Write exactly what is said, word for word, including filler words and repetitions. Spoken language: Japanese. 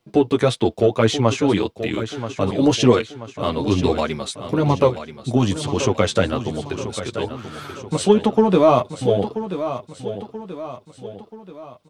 ポッドキャストを公開しましょうよっていう、あの、面白い、あの、運動があります。これはまた後日ご紹介したいなと思ってるんですけど、まあ、そういうところでは、もう、